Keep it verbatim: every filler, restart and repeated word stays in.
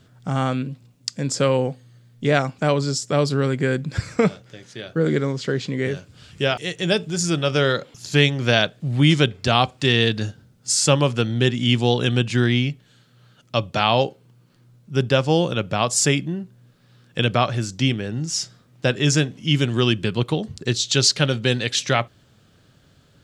Um, and so, yeah, that was just, that was a really good, uh, thanks, yeah. really good illustration you gave. Yeah. yeah. And that, this is another thing that we've adopted some of the medieval imagery about the devil and about Satan and about his demons that isn't even really biblical. It's just kind of been extrapolated.